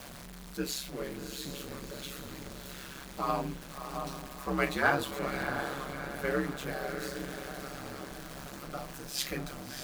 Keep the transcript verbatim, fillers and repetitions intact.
this way seems to work best for me. Um, um, for my jazz playing, very jazz uh, about the skin tone.